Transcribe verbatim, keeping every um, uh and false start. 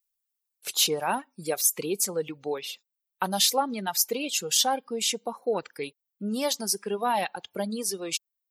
Вчера я встретила любовь. Она шла мне навстречу шаркающей походкой, нежно закрывая от пронизывающей